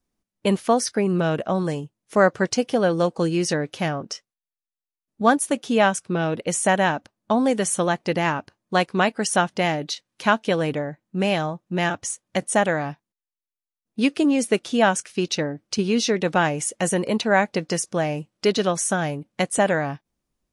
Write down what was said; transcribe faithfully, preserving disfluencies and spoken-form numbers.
In full screen mode only, for a particular local user account. Once the kiosk mode is set up, only the selected app, like Microsoft Edge, Calculator, Mail, Maps, et cetera. You can use the kiosk feature to use your device as an interactive display, digital sign, et cetera.